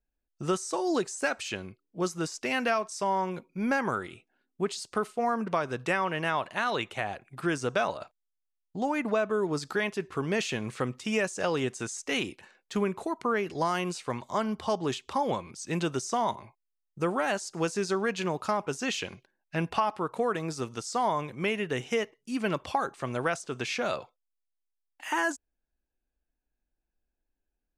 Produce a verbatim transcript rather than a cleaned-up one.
The sole exception was the standout song Memory, which is performed by the down-and-out alley cat Grizabella. Lloyd Webber was granted permission from T S Eliot's estate to incorporate lines from unpublished poems into the song. The rest was his original composition, and pop recordings of the song made it a hit even apart from the rest of the show. As